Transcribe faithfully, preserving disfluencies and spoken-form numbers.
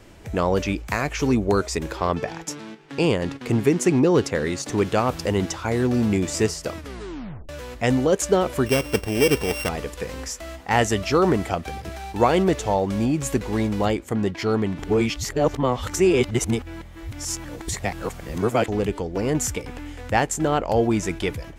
technology actually works in combat, and convincing militaries to adopt an entirely new system. And let's not forget the political side of things. As a German company, Rheinmetall needs the green light from the German political landscape. That's not always a given.